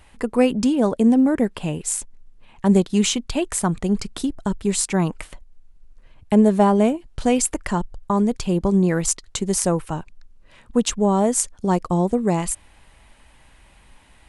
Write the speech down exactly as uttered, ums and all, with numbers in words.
a great deal in the murder case, and that you should take something to keep up your strength." And the valet placed the cup on the table nearest to the sofa, which was, like all the rest,